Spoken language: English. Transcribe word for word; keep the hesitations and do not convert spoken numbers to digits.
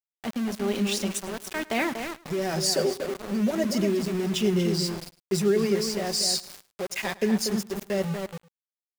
I think is really interesting. So let's start there. Yeah, so what we wanted to do, as you mentioned, is is really assess what's happened since the Fed